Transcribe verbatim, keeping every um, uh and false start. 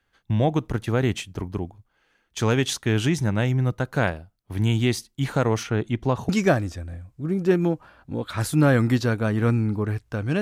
могут противоречить друг другу. Человеческая жизнь, она именно такая. В ней есть и хорошее, и плохое. 연기가 아니잖아요. 우리 이제 뭐, 뭐 가수나 연기자가 이런 걸 했다면